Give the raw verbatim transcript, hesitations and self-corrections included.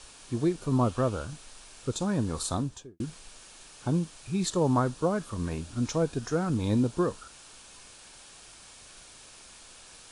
You weep for my brother, but I am your son too, and he stole my bride from me and tried to drown me in the brook.